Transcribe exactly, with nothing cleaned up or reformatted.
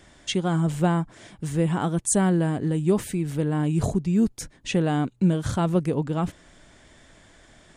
שיר האהבה והערצה ל- ליופי ולייחודיות של המרחב הגיאוגרפי.